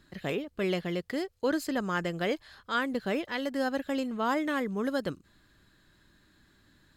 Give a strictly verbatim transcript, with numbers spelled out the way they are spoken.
பிள்ளைகளுக்கு ஒரு சில மாதங்கள், ஆண்டுகள் அல்லது அவர்களின் வாழ்நாள் முழுவதும்